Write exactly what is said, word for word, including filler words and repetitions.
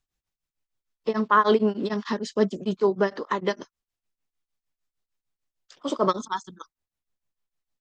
Yang paling yang harus wajib dicoba tuh ada nggak? Aku suka banget sama seblak.